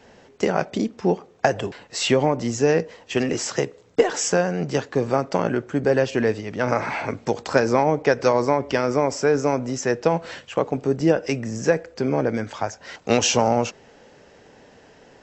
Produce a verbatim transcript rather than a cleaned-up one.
Thérapie pour ados. Sioran disait « Je ne laisserai personne dire que vingt ans est le plus bel âge de la vie ». Eh bien, pour treize ans, quatorze ans, quinze ans, seize ans, dix-sept ans, je crois qu'on peut dire exactement la même phrase. On change.